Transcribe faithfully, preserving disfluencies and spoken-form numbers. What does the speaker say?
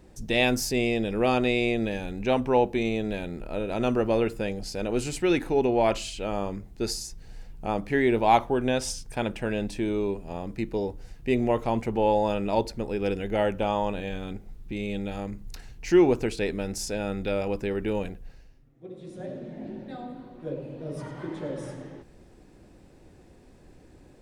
dancing and running and jump roping and a, a number of other things. And it was just really cool to watch um, this um, period of awkwardness kind of turn into um, people being more comfortable and ultimately letting their guard down and being um, true with their statements and uh, what they were doing. What did you say? No. Good. That was a good choice.